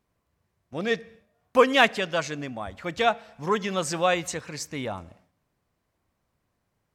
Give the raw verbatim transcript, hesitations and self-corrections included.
Вони поняття навіть не мають, хоча вроді називаються християни.